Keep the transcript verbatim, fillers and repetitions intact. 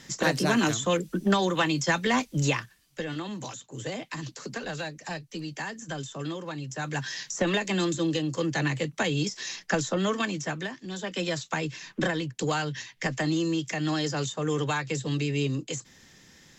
relativa en el sòl no urbanitzable ja, però no en boscos, eh? En totes les activitats del sòl no urbanitzable. Sembla que no ens donem compte en aquest país que el sòl no urbanitzable no és aquell espai relictual que tenim i que no és el sòl urbà, que és on vivim. És